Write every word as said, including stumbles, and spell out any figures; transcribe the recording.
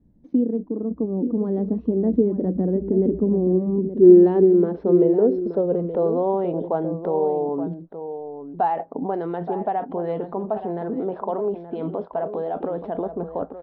Sí recurro como, como a las agendas y de tratar de tener como un plan más o menos, sobre todo en cuanto para, bueno, más bien para poder compaginar mejor mis tiempos, para poder aprovecharlos mejor.